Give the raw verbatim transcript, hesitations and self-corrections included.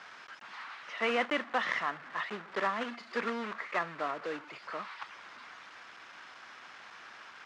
Creadur bychan a rhyw draed drwg ganddo a doedd Dico.